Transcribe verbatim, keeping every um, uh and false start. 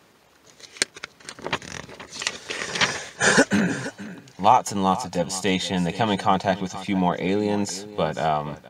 Lots and lots of devastation. They come in contact with a few more aliens, but um,